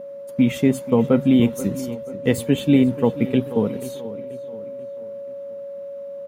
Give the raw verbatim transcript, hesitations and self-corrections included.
species probably exist, especially in tropical forests.